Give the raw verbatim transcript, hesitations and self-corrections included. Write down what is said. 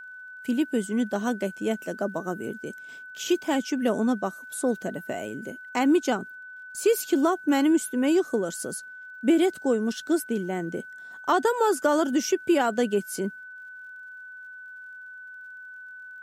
Filip özünü daha qətiyyətlə qabağa verdi. Kişi təəccüblə ona baxıb sol tərəfə əyildi. Əmican, siz ki lap mənim üstümə yıxılırsınız. Beret qoymuş qız dilləndi. Adam az qalır düşüb piyada getsin.